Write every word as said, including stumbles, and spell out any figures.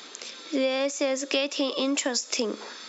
This is getting interesting.